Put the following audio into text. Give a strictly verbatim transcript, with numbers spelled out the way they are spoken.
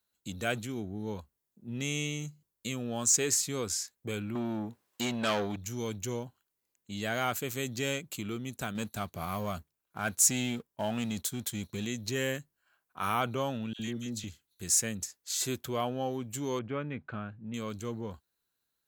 ìdájí òwúrọ̀ ní ìwọ̀n Celsius pẹ̀lú ìnà ojú ọjọ́. Ìyára afẹ́fẹ́ jẹ́ kìlómítà mẹ́ta per hour àti ọ̀rìnnì tútù ìpele jẹ́ àádọ́rùn-ún lé méjì percent. Ṣètò àwọn ojú ọjọ́ nìkan ní Ọjọ́bọ̀.